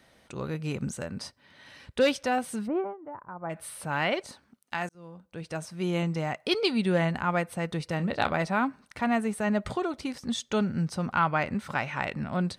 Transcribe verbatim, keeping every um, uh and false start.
gegeben sind. Durch das Wählen der Arbeitszeit, also durch das Wählen der individuellen Arbeitszeit durch deinen Mitarbeiter, kann er sich seine produktivsten Stunden zum Arbeiten freihalten. Und